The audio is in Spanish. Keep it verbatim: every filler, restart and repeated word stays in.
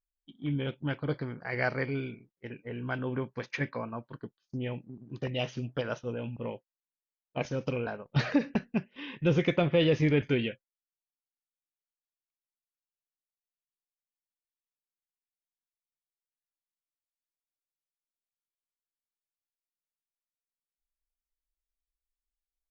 Y me, me acuerdo que agarré el, el, el manubrio pues chueco, ¿no? Porque pues, mi hom- tenía así un pedazo de hombro hacia otro lado. No sé qué tan feo haya sido el tuyo.